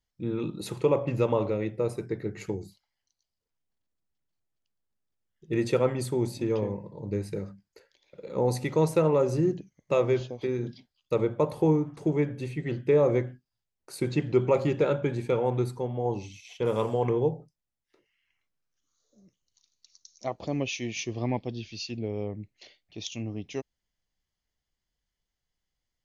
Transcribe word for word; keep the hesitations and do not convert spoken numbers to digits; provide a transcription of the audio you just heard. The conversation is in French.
Le- Surtout la pizza margarita, c'était quelque chose. Et les tiramisu aussi en, Ok. en dessert. Euh, En ce qui concerne l'Asie, D- t'avais, Dessert. t'avais pas trop trouvé de difficultés avec ce type de plat qui était un peu différent de ce qu'on mange généralement en Europe? Après, moi, je suis, je suis vraiment pas difficile euh, question nourriture.